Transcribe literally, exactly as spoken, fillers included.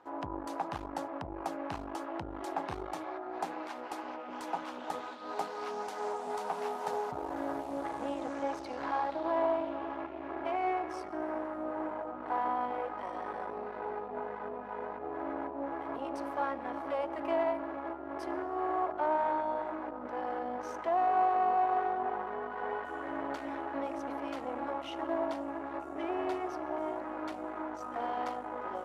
Makes me feel emotional. These winds that blow.